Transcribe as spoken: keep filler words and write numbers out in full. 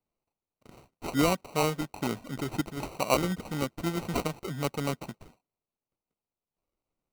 Ja, Paul Ricoeur interessierte sich vor allem für Naturwissenschaft und Mathematik.